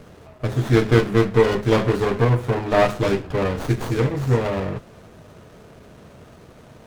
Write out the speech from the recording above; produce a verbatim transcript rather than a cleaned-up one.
associated with the club resort from last like uh, six years. Uh,